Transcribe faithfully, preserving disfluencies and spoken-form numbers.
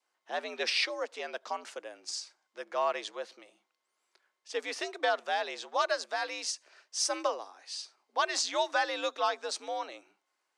having the surety and the confidence that God is with me. So if you think about valleys, what does valleys symbolize? What does your valley look like this morning?